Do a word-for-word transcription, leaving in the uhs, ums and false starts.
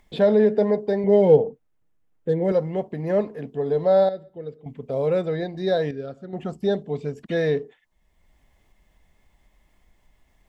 Chale, yo también tengo, tengo la misma opinión. El problema con las computadoras de hoy en día y de hace muchos tiempos es que